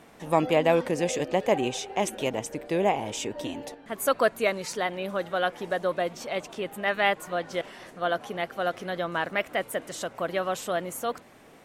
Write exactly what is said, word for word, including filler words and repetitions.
Van például közös ötletelés? Ezt kérdeztük tőle elsőként. Hát szokott ilyen is lenni, hogy valaki bedob egy, egy-két nevet, vagy valakinek valaki nagyon már megtetszett, és akkor javasolni szokt.